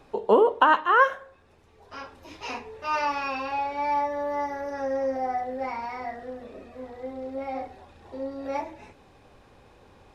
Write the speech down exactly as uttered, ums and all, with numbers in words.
Oh, ah, ah.